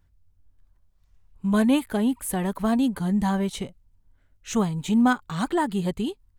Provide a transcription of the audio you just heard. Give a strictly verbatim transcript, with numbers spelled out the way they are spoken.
મને કંઈક સળગવાની ગંધ આવે છે. શું એન્જિનમાં આગ લાગી હતી?